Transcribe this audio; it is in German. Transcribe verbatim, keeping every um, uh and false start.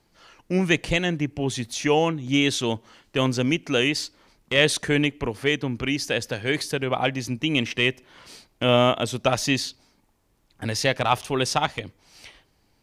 Und wir kennen die Position Jesu, der unser Mittler ist. Er ist König, Prophet und Priester, er ist der Höchste, der über all diesen Dingen steht. Also das ist eine sehr kraftvolle Sache.